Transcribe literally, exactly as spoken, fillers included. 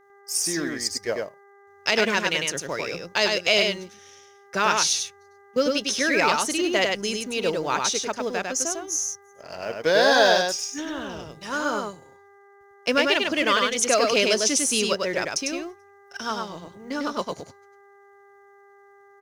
series to go? I don't, I don't have, have an answer, answer for you. you. I've, and gosh, will it be curiosity that leads me to watch a couple of episodes? I bet. No, no. Am I going to put it on and just go, okay, let's just see what they're up to? Oh, no.